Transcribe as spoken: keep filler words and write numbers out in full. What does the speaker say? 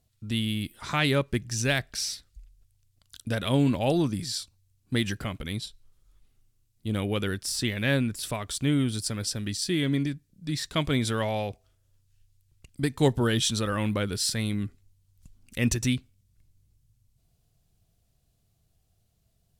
the high up execs that own all of these major companies, you know, whether it's C N N, it's Fox News, it's M S N B C. I mean, the, these companies are all big corporations that are owned by the same entity.